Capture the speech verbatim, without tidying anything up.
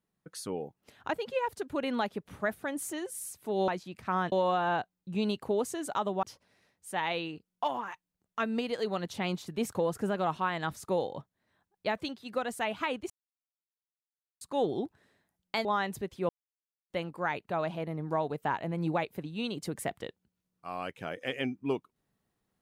Or I think you have to put in like your preferences for as you can't or uni courses. Otherwise, say, oh, I immediately want to change to this course because I got a high enough score. Yeah, I think you got to say, hey, this school and aligns with your. Then great, go ahead and enroll with that, and then you wait for the uni to accept it. Oh, okay, and, and look,